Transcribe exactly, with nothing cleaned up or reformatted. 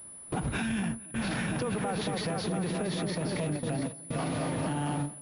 Talk about success. I mean, the first success came at Bennett. Um,